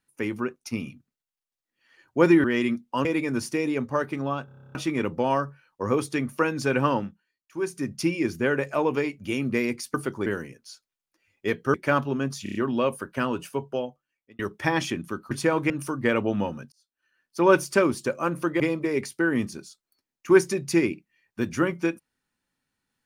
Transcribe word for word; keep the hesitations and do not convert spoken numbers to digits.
favorite team. Whether you're creating in the stadium parking lot, watching at a bar, or hosting friends at home, Twisted Tea is there to elevate game day experience. It perfectly complements your love for college football and your passion for tailgating unforgettable moments. So let's toast to unforgettable game day experiences. Twisted Tea, the drink that